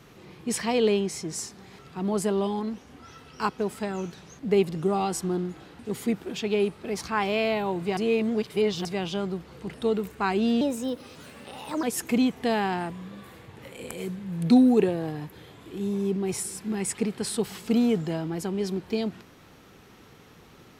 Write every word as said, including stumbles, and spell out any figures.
israelenses, a Moselon, Appelfeld, David Grossman. Eu fui, eu cheguei para Israel, viajei muito, viajando por todo o país. É uma escrita é, dura e uma, uma escrita sofrida, mas ao mesmo tempo